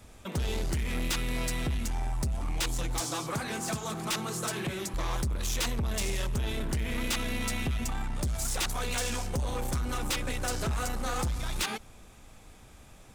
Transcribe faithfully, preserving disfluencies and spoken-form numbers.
Бэйби, музыка добра летела к нам издалека. Прощай, моя бэйби, вся твоя любовь, она выпита до дна.